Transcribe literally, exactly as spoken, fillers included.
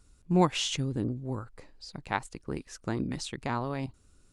"More show than work," sarcastically exclaimed Mister Galloway.